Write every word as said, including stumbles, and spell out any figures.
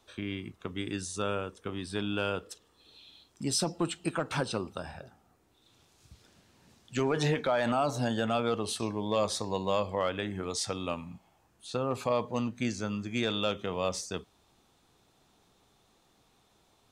कभी इज्जत, कभी जिल्लत, ये सब कुछ इकट्ठा चलता है। जो वजह कायनात हैं जनाब रसूलुल्लाह सल्लल्लाहु अलैहि वसल्लम, सिर्फ आप उनकी ज़िंदगी अल्लाह के वास्ते